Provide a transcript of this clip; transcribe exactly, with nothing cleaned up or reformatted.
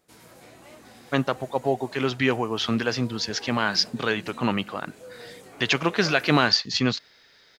Cuenta poco a poco que los videojuegos son de las industrias que más rédito económico dan. De hecho, creo que es la que más, si no